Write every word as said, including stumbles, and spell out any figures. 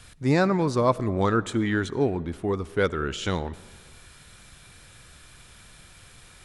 The animal is often one or two years old before the feather is shown.